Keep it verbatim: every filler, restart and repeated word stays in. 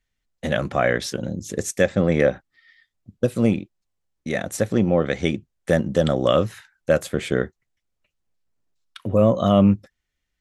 in Empire Sin. It's it's definitely a definitely yeah, it's definitely more of a hate than than a love. That's for sure. Well, um,